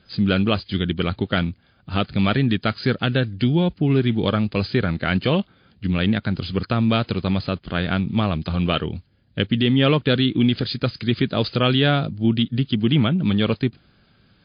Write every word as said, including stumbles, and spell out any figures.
sembilan belas juga diberlakukan. Ahad kemarin ditaksir ada dua puluh ribu orang pelesiran ke Ancol. Jumlah ini akan terus bertambah, terutama saat perayaan malam Tahun Baru. Epidemiolog dari Universitas Griffith Australia, Budi, Diki Budiman, menyoroti